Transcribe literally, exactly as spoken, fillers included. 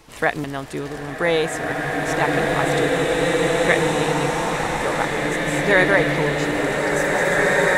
threaten, and they'll do a little embrace or stacking posture threateningly, and you go back. They're a very coalition.